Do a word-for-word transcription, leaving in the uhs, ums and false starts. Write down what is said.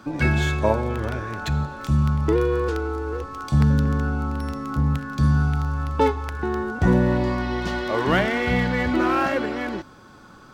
It's all right. A rainy night in